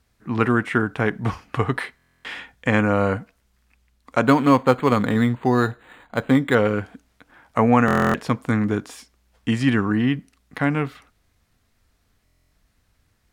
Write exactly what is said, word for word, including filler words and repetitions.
literature type book. And uh, I don't know if that's what I'm aiming for. I think uh, I want to write something that's easy to read, kind of.